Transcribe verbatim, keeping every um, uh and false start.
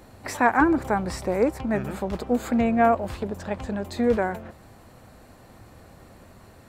extra aandacht aan besteedt, met mm-hmm. bijvoorbeeld oefeningen of je betrekt de natuur daar